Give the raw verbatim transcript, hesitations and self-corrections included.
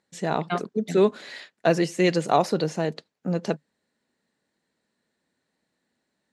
Ist ja auch Ja, gut ja. so. Also, ich sehe das auch so, dass halt 'ne Tab